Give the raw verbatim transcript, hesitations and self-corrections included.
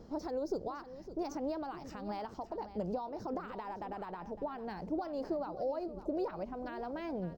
เพราะฉันรู้สึกว่าเนี่ยฉันเงียบมาหลายครั้งแล้วแล้วเขาก็แบบเหมือนยอมให้เขาด่าด่าด่าด่าด่าทุกวันน่ะทุกวันนี้คือแบบโอ๊ยกูไม่อยากไปทำงานแล้วแม่ง